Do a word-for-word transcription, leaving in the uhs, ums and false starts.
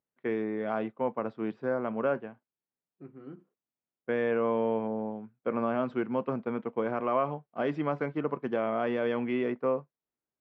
que hay como para subirse a la muralla, Ujú. pero pero no dejaban subir motos, entonces me tocó dejarla abajo. Ahí sí más tranquilo porque ya ahí había un guía y todo.